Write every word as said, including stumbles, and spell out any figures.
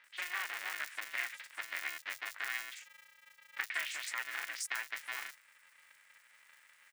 He had a wonderful gift for giving people courage. I think you should have noticed that before.